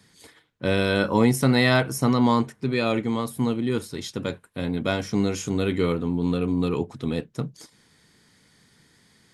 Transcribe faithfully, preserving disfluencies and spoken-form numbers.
Ee, o insan eğer sana mantıklı bir argüman sunabiliyorsa, işte bak hani ben şunları şunları gördüm, bunları bunları okudum ettim.